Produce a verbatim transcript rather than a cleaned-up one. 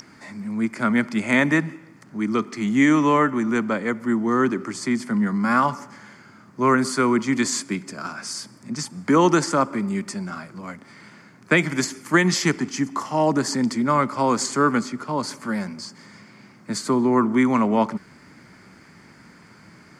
And we come empty-handed. We look to you, Lord. We live by every word that proceeds from your mouth, Lord. And so would you just speak to us and just build us up in you tonight, Lord. Thank you for this friendship that you've called us into. You not only call us servants, you call us friends. And so, Lord, we want to welcome